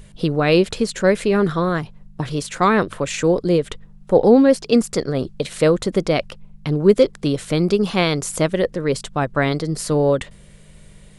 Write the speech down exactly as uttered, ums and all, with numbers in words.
He waved his trophy on high, but his triumph was short-lived, for almost instantly it fell to the deck, and with it the offending hand severed at the wrist by Brandon's sword.